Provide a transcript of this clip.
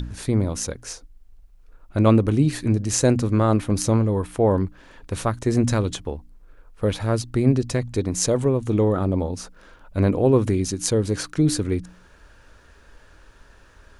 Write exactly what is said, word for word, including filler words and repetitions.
the female sex. And on the belief in the descent of man from some lower form, the fact is intelligible, for it has been detected in several of the lower animals, and in all of these it serves exclusively